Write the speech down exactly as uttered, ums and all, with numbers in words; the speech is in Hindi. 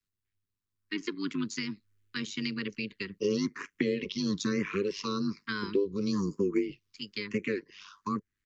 फिर से पूछ मुझसे, क्वेश्चन एक बार रिपीट कर। एक पेड़ की ऊंचाई हर साल हाँ। दोगुनी हो गई, ठीक है ठीक है, और